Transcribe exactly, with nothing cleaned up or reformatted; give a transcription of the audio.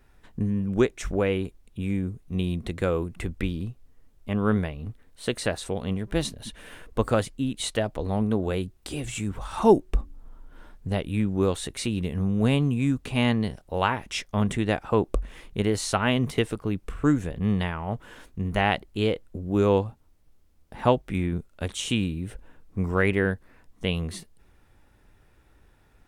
which way you need to go to be and remain successful in your business, because each step along the way gives you hope that you will succeed. And when you can latch onto that hope, it is scientifically proven now that it will help you achieve greater things.